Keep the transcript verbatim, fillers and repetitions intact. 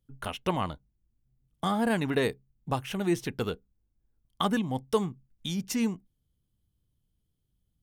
കഷ്ടമാണ്! ആരാണിവിടെ ഭക്ഷണ വേസ്റ്റ് ഇട്ടത്? അതിൽ മൊത്തം ഈച്ചയും.